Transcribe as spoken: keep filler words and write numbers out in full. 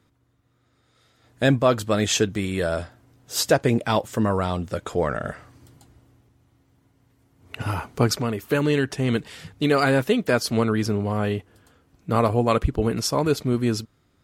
And Bugs Bunny should be uh, stepping out from around the corner. Ah, Bugs Bunny, family entertainment. You know, I, I think that's one reason why not a whole lot of people went and saw this movie is